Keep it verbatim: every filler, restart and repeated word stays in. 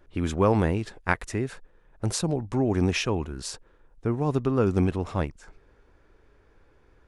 He was well-made, active, and somewhat broad in the shoulders, though rather below the middle height.